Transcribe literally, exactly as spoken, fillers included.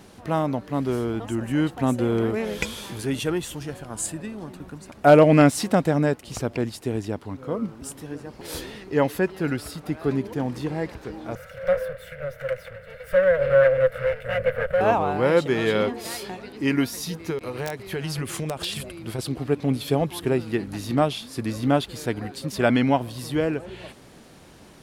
Plein, dans plein de, de lieux, plein de... Oui, oui. Vous avez jamais songé à faire un C D ou un truc comme ça ? Alors on a un site internet qui s'appelle hysteresia point com. Hysteresia point com. Et en fait le site est connecté en direct à ce qui passe au-dessus de l'installation. Ça on a, on a travaillé avec un développeur web et, euh, et le site réactualise le fond d'archives de façon complètement différente puisque là il y a des images, c'est des images qui s'agglutinent, c'est la mémoire visuelle.